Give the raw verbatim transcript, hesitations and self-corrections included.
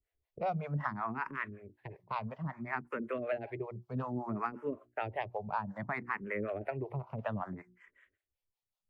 ก็มีปัญหาว่าอ่านอ่านอ่านไม่ทันนะครับส่วนตัวเวลาไปดูไปดูแบบว่าพวก soundtrack ผมอ่านไม่ค่อยทันเลยแบบว่าต้องดูภาคไทยตลอดเลย